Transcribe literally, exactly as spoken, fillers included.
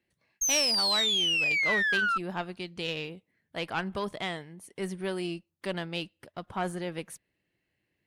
hey, how are you? Like, oh, thank you, have a good day. Like on both ends is really gonna make a positive experience